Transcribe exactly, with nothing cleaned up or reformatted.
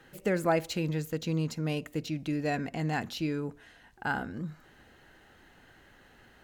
if there's life changes that you need to make, that you do them, and that you um,